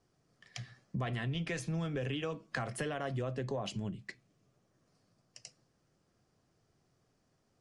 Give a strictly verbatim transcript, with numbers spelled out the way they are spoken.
Baina nik ez nuen berriro kartzelara joateko asmorik.